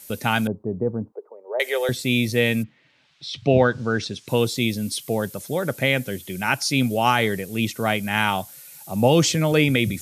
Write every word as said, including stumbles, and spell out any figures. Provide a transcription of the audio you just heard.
the time that the difference between regular season sport versus postseason sport, the Florida Panthers do not seem wired, at least right now, emotionally, maybe